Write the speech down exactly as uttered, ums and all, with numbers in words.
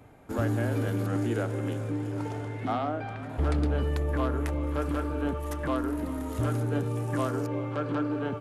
Right hand and repeat after me. I, President Carter, President Carter, President Carter, President